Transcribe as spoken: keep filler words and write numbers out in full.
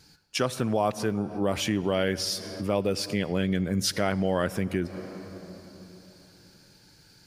Justin Watson, Rashee Rice, Valdez Scantling, and, and Sky Moore, I think, is